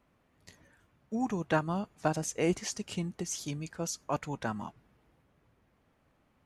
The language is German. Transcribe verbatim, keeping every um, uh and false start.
Udo Dammer war das älteste Kind des Chemikers Otto Dammer.